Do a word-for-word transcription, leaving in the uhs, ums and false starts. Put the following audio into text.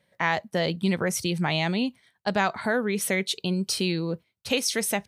at the University of Miami about her research into taste receptors